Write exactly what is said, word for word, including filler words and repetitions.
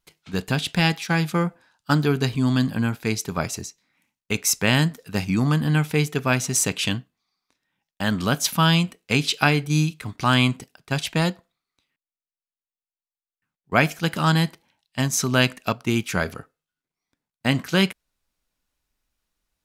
the touchpad driver under the Human Interface Devices. Expand the Human Interface Devices section, and let's find H I D compliant touchpad. Right-click on it and select Update Driver, and click